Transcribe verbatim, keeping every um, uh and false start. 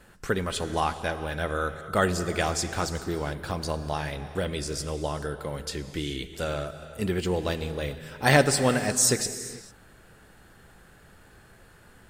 pretty much a lock that whenever Guardians of the Galaxy Cosmic Rewind comes online, Remy's is no longer going to be the individual lightning lane. I had this one at six